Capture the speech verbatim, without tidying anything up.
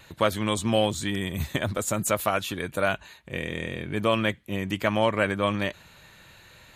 quasi un'osmosi abbastanza facile tra eh, le donne eh, di Camorra e le donne